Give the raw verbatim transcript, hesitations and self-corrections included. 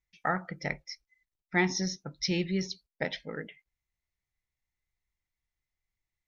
architect Francis Octavius Bedford.